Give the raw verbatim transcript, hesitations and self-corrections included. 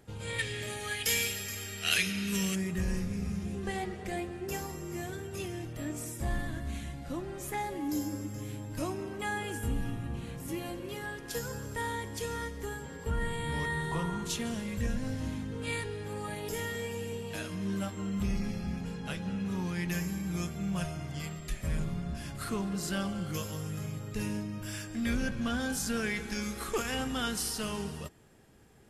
Anh ngồi đây bên cạnh nhau ngỡ như thật xa, không dám nhìn, không nói gì, dường như chúng ta chưa từng quen. Một bầu trời đây em ngồi đây, em lặng đi, anh ngồi đây ngước mắt nhìn theo, không dám gọi tên, nước mắt rơi từ khóe mắt sâu.